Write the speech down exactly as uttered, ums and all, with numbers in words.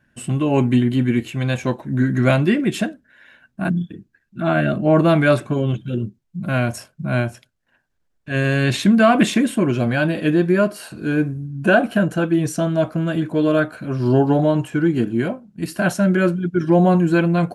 Konusunda o bilgi birikimine çok gü- güvendiğim için hani, aynen, oradan biraz konuşalım. Evet, evet. Ee, şimdi abi şey soracağım. Yani edebiyat e, derken tabii insanın aklına ilk olarak ro- roman türü geliyor. İstersen biraz böyle bir roman üzerinden